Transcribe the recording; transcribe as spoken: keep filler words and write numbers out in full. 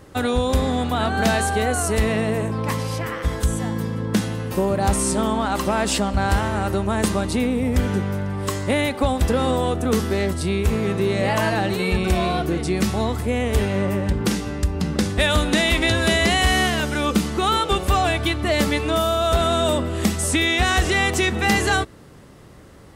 Uma pra esquecer. Cachaça. Coração apaixonado, mas bandido encontrou outro perdido e era lindo de morrer. Eu nem me lembro como foi que terminou. Se a gente fez a